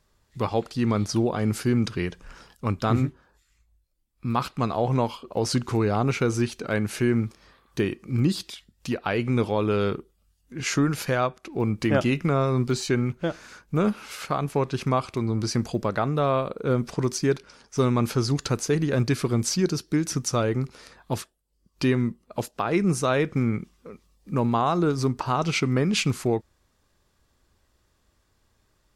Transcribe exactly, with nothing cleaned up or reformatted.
überhaupt jemand so einen Film dreht. Und dann mhm. macht man auch noch aus südkoreanischer Sicht einen Film, der nicht die eigene Rolle schön färbt und den ja. Gegner ein bisschen ja. ne, verantwortlich macht und so ein bisschen Propaganda äh, produziert, sondern man versucht tatsächlich ein differenziertes Bild zu zeigen, auf dem auf beiden Seiten normale, sympathische Menschen vor